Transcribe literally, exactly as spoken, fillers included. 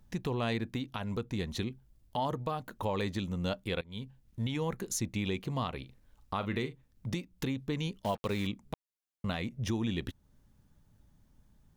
ആയിരത്തി തൊള്ളായിരത്തി അമ്പത്തിയഞ്ചിൽ ഓർബാക്ക് കോളേജിൽ നിന്ന് ഇറങ്ങി ന്യൂയോർക്ക് സിറ്റിയിലേക്ക് മാറി. അവിടെ ദി ത്രീപെനി ഓപ്പറയിൽ പകരക്കാരനായി ജോലി ലഭിച്ചു.